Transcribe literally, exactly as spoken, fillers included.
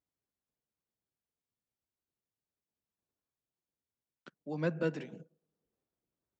ومات بدري.